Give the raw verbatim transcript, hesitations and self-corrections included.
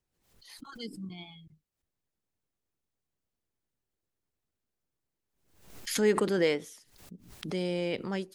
そうですね。そういうことです。で、まあ、一